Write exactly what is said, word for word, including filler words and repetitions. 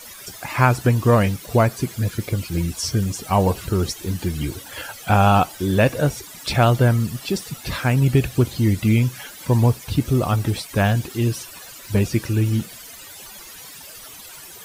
has been growing quite significantly since our first interview. Uh, let us tell them just a tiny bit what you're doing. From what people understand is basically